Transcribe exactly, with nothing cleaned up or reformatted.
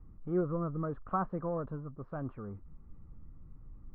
He was one of the most classic orators of the century.